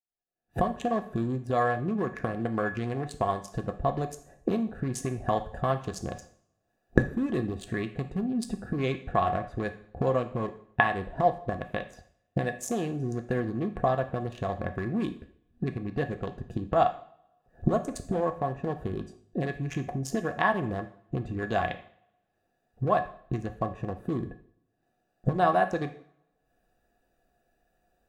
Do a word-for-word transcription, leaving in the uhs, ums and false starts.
Functional foods are a newer trend emerging in response to the public's increasing health consciousness. The food industry continues to create products with quote-unquote added health benefits, and it seems as if there's a new product on the shelf every week. It can be difficult to keep up. Let's explore functional foods and if you should consider adding them into your diet. What is a functional food? Well, now that's a good